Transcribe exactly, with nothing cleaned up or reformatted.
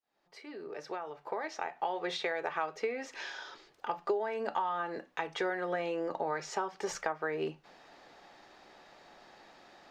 Two as well, of course. I always share the how-tos of going on a journaling or self-discovery